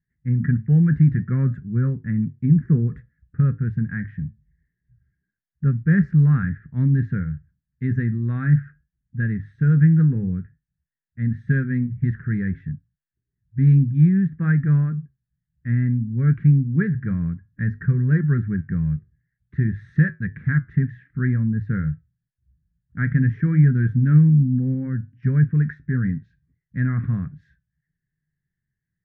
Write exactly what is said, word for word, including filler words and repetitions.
in conformity to God's will and in thought, purpose, and action. The best life on this earth is a life that is serving the Lord and serving His creation, being used by God and working with God as co-laborers with God to set the captives free on this earth. I can assure you there's no more joyful experience in our hearts